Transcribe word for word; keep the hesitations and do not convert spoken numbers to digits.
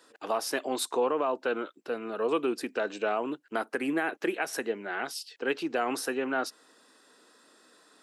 A vlastne on skóroval ten, ten rozhodujúci touchdown na tri a sedemnásť, tretí down sedemnásť